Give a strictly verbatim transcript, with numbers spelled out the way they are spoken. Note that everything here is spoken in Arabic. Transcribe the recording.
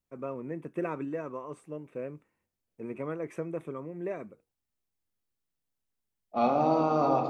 بقى وان انت تلعب اللعبه اصلا، فاهم؟ ان كمال الاجسام ده في العموم لعبه. اه